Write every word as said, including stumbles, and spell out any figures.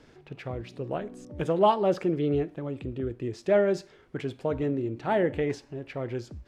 to charge the lights. It's a lot less convenient than what you can do with the Asteras, which is plug in the entire case and it charges